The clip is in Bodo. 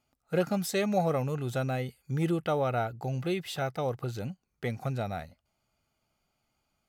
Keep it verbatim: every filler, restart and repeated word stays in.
रोखोमसे महरावनो लुजानाय, मिरु टावारा गंब्रै फिसा टावारफोरजों बेंखनजानाय।